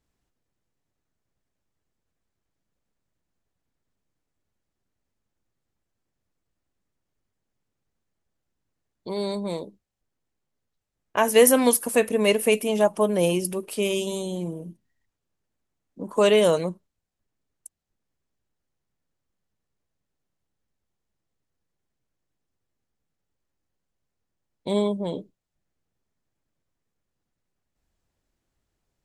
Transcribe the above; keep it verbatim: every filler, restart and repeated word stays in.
Uhum. Às vezes a música foi primeiro feita em japonês do que em, em coreano. Uhum.